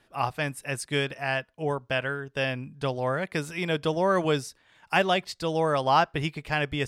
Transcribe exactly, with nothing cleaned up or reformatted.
offense as good at or better than de Laura? Because, you know, de Laura was, I liked de Laura a lot, but he could kind of be a